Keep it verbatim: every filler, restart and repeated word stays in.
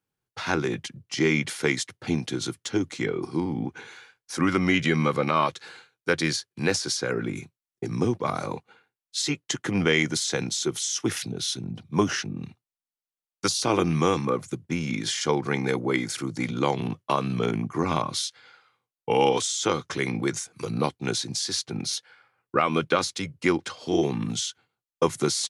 pallid, jade-faced painters of Tokyo who, through the medium of an art that is necessarily immobile, seek to convey the sense of swiftness and motion. The sullen murmur of the bees shouldering their way through the long, unmown grass, or circling with monotonous insistence round the dusty gilt horns of the